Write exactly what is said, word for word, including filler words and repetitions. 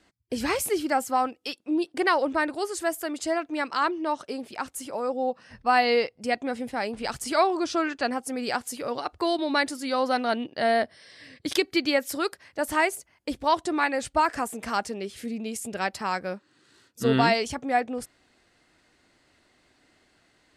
ich weiß nicht, wie das war. Und ich, mi, genau, und meine große Schwester Michelle hat mir am Abend noch irgendwie achtzig Euro, weil die hat mir auf jeden Fall irgendwie achtzig Euro geschuldet. Dann hat sie mir die achtzig Euro abgehoben und meinte so, yo, Sandra, äh, ich gebe dir die jetzt zurück. Das heißt, ich brauchte meine Sparkassenkarte nicht für die nächsten drei Tage. So, mhm. weil ich habe mir halt nur